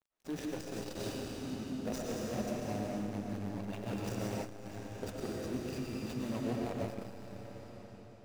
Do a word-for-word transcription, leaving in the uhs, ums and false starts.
Durch das Licht, das der Vatikan erkannt hat, dass Politik nicht nur in Europa